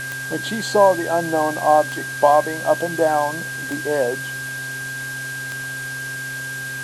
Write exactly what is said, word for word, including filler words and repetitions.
When she saw the unknown object bobbing up and down the edge,